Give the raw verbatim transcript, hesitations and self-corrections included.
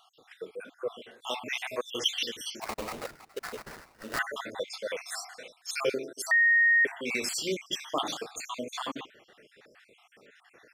So, if we assume